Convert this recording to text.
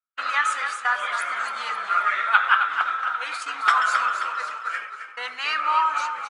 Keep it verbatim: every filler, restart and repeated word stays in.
Ya se está destruyendo. Es imposible. Tenemos